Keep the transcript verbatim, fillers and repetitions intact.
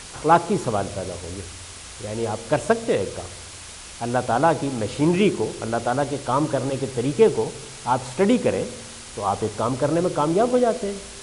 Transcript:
अखलाकी सवाल पैदा होंगे। यानी आप कर सकते हैं काम, अल्लाह ताला की मशीनरी को, अल्लाह ताला के काम करने के तरीके को आप स्टडी करें तो आप एक काम करने में कामयाब हो जाते हैं।